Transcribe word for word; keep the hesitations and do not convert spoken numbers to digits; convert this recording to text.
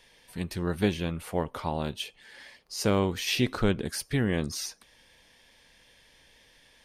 into revision for college, so she could experience